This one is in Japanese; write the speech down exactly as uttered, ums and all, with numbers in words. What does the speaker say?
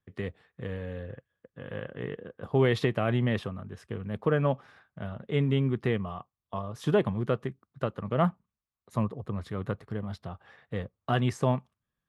て、えーえー、放映していたアニメーションなんですけどね、これのエンディングテーマ、あ主題歌も歌って歌ったのかな、そのお友達が歌ってくれました、えー、アニソン、